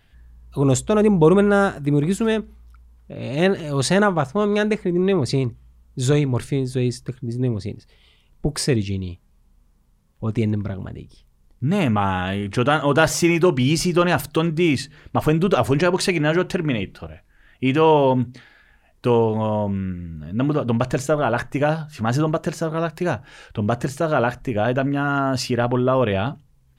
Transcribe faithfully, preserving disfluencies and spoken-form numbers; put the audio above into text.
γνωστό ότι μπορούμε να δημιουργήσουμε ως έναν βαθμό μια τεχνητή νοημοσύνη. Ζωή, μορφή ζωής τεχνητής νοημοσύνης. Πού ξέρει εκείνη ότι είναι πραγματική. Ναι, μα όταν, όταν συνειδητοποιήσει τον εαυτόν της, μα αφού είναι τούτο, αφού είναι που ξεκινάει ο Terminator ή το, το, το, τον Battlestar Galactica, θυμάσαι τον Battlestar Galactica? Τον Battlestar Galactica ήταν μια σειρά πολλά ωραία,